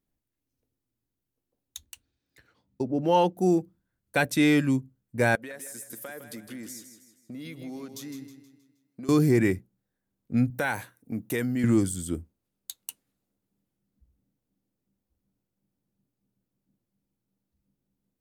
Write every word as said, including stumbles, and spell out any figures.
Okpomọkụ kacha elu ga-abịa sixty five degrees n'igwe ojii na ohere nta nke mmiri ozuzo.